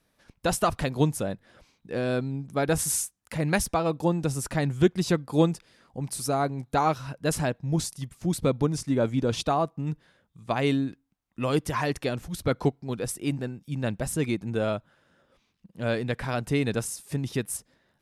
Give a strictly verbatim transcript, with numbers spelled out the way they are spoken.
Das darf kein Grund sein, ähm, weil das ist kein messbarer Grund, das ist kein wirklicher Grund, um zu sagen, da, deshalb muss die Fußball-Bundesliga wieder starten, weil Leute halt gern Fußball gucken und es ihnen dann, ihnen dann besser geht in der, äh, in der Quarantäne. Das finde ich jetzt